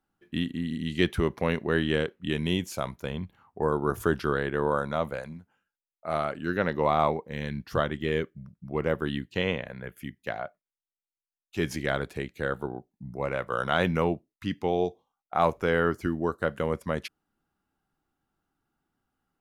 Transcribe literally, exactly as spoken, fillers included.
you, you get to a point where you you need something, or a refrigerator or an oven, uh, you're going to go out and try to get whatever you can. If you've got kids you got to take care of or whatever. And I know people out there through work I've done with my